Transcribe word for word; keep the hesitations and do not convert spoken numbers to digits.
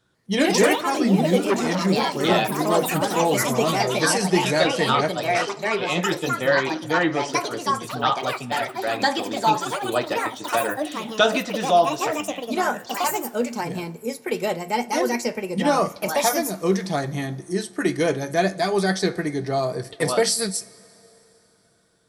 You know, Jared probably knew what Andrew played yeah. remote controls on. This is the exact same weapon. Andrew's been very, very vociferous in just not liking that Dragon Soul. He thinks his blue white deck is just better. Does get to dissolve the second. You know, having an Ojutai in hand is pretty good. That that was actually a pretty good draw. You know, having an Ojutai in hand is pretty good. That that was actually a pretty good draw. If especially since